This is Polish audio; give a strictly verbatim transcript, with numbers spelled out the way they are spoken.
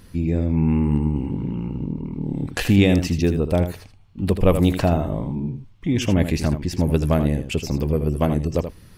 i um, klient idzie do, tak, do prawnika, piszą jakieś tam pismo, wezwanie, przedsądowe wezwanie do